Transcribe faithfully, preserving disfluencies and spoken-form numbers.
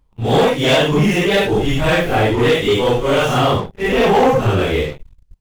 মই ইয়াত বহি যেতিয়া কফি খাই ফ্লাইবোৰে টেক অফ কৰা চাওঁ তেতিয়া বৰ ভাল লাগে।